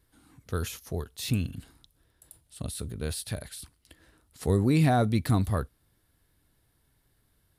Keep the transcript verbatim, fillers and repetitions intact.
verse fourteen. So let's look at this text. For we have become part